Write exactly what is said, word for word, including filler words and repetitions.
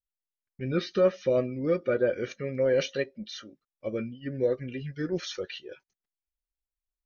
Minister fahren nur bei der Eröffnung neuer Strecken Zug, aber nie im morgendlichen Berufsverkehr.